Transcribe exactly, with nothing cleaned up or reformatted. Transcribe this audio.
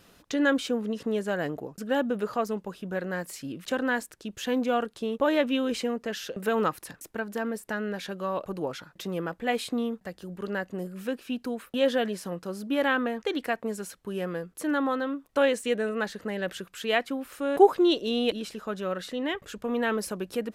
Czy nam się w nich nie zalęgło? Z gleby wychodzą po hibernacji ciornastki, przędziorki, pojawiły się też wełnowce. Sprawdzamy stan naszego podłoża. Czy nie ma pleśni, takich brunatnych wykwitów? Jeżeli są, to zbieramy, delikatnie zasypujemy cynamonem. To jest jeden z naszych najlepszych przyjaciół w kuchni i jeśli chodzi o rośliny. Przypominamy sobie, kiedy